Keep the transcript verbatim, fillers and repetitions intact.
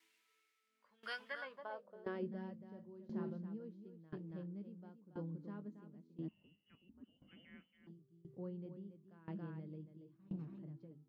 ꯈꯨꯡꯒꯪꯗ ꯂꯩꯕ ꯈꯨꯟꯅꯥꯏꯗ ꯖꯒꯣꯏ ꯁꯥꯕ ꯃꯤꯑꯣꯏꯁꯤꯡꯅ ꯊꯦꯡꯅꯔꯤꯕ ꯈꯨꯗꯣꯡꯆꯥꯕꯁꯤꯡ ꯑꯁꯤ ꯑꯣꯏꯅꯗꯤ ꯀꯥ ꯍꯦꯟꯅ ꯂꯩꯇꯦ ꯍꯥꯏꯅ ꯈꯟꯖꯩ꯫